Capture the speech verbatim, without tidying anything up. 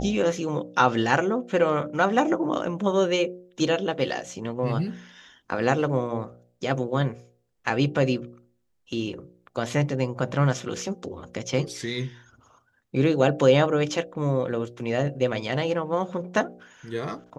quisquillo, así como hablarlo, pero no hablarlo como en modo de tirar la pelada, sino como uh-huh. hablarlo como, ya, pues, bueno, avíspate y, y concéntrate en encontrar una solución, pues, ¿cachai? Sí. Yo creo que igual podría aprovechar como la oportunidad de mañana que nos vamos a juntar. ¿Ya?